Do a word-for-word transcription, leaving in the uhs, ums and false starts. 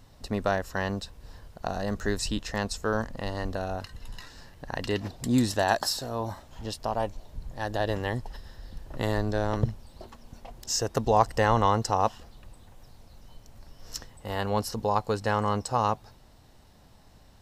to me by a friend. Uh, it improves heat transfer, and uh, I did use that, so I just thought I'd add that in there. And um, set the block down on top. And once the block was down on top,